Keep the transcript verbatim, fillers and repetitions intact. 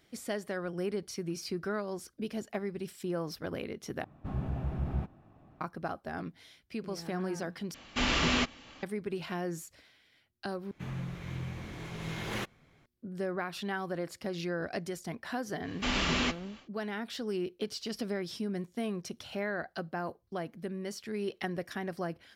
He says they're related to these two girls because everybody feels related to them. Talk about them. People's yeah. families are con- everybody has a the rationale that it's because you're a distant cousin, mm-hmm. when actually it's just a very human thing to care about like the mystery and the kind of like